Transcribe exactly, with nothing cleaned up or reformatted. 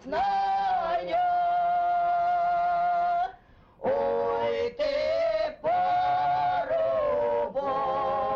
знаю, ой, ты